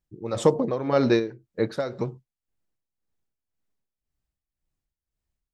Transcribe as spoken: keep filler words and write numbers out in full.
Una sopa normal de, exacto.